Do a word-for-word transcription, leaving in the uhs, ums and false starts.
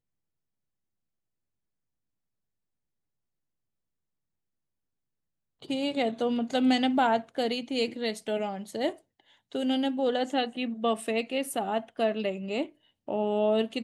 ठीक है, तो मतलब मैंने बात करी थी एक रेस्टोरेंट से, तो उन्होंने बोला था कि बफे के साथ कर लेंगे। और